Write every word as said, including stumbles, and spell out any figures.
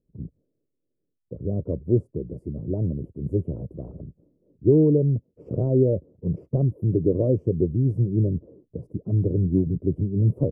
Doch Jakob wusste, dass sie noch lange nicht in Sicherheit waren. Johlen, Schreie und stampfende Geräusche bewiesen ihnen, dass die anderen Jugendlichen ihnen folgten.